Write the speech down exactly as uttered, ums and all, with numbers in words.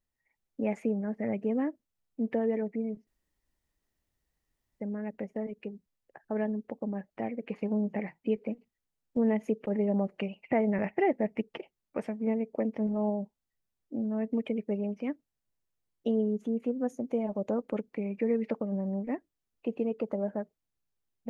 Y así, ¿no? Se la lleva y todavía los fines de semana, a pesar de que abran un poco más tarde, que según es a las siete, aún así, pues digamos que salen a las tres, así que, pues al final de cuentas no, no es mucha diferencia. Y sí, sí es bastante agotador porque yo lo he visto con una amiga que tiene que trabajar